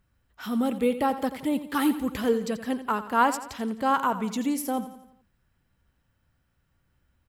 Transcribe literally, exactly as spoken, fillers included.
हमर बेटा तखनहि काँपि उठल जखन आकाश ठनका आ बिजुली सँ